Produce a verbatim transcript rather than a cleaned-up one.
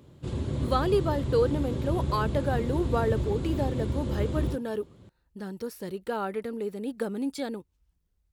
Volleyball టోర్నమెంట్లో ఆటగాళ్లు వాళ్ళ పోటీదార్లకు భయపడుతున్నారు, దాంతో సరిగ్గా ఆడటం లేదని గమనించాను.